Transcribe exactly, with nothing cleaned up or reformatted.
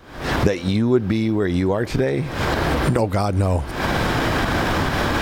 that you would be where you are today? No, God, no.